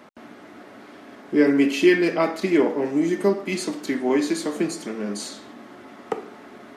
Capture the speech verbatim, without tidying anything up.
Vermicelli a trio, or musical piece of three voices of instruments.